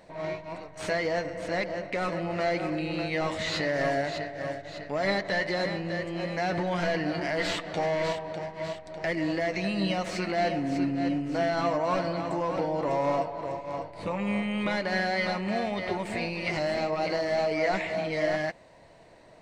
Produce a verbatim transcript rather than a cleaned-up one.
سيذكر من يخشى ويتجنبها الأشقى الذي يصلى النار الكبرى ثم لا يموت فيها ولا يحيا